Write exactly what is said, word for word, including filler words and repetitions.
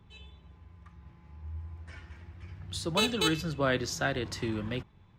So one of the reasons why I decided to make